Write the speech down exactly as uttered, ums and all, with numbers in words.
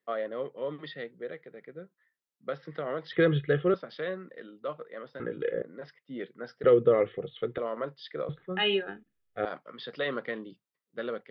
آه، يعني هو هو مش هيجبرك كده، كده، بس أنت لو ما عملتش كده مش هتلاقي فرص عشان الضغط يعني مثلًا ال الناس كتير، ناس كتير أوي بتدوّر على الفرص، فأنت لو ما عملتش كده أصلًا أيوه. آآ مش هتلاقي مكان ليك، ده اللي باتك